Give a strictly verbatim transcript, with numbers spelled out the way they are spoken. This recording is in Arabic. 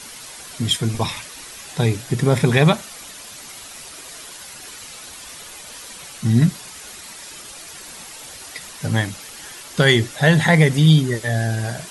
مش في البحر. طيب بتبقى في الغابة؟ مم. تمام. طيب هل الحاجة دي آه